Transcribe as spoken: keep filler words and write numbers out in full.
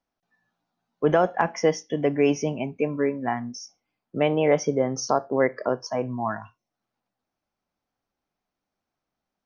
Without access to the grazing and timbering lands, many residents sought work outside Mora.